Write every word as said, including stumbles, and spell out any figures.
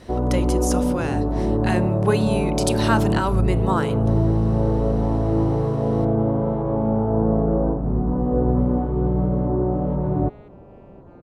updated software. Um, were you? Did you have an album in mind?